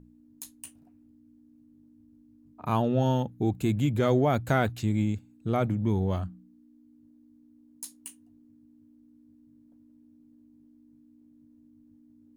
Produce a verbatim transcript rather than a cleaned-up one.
Àwọn òkè gíga wà káàkiri ládùúgbò wa.